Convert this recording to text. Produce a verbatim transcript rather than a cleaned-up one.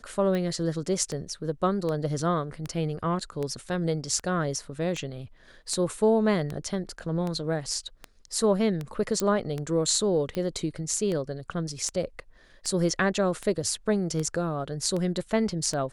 following at a little distance with a bundle under his arm containing articles of feminine disguise for Virginie, saw four men attempt Clément's arrest, saw him, quick as lightning, draw a sword hitherto concealed in a clumsy stick, saw his agile figure spring to his guard, and saw him defend himself